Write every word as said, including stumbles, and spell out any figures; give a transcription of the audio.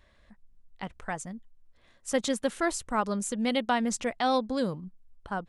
at present, such as the first problem submitted by Mister L. Bloom, Pub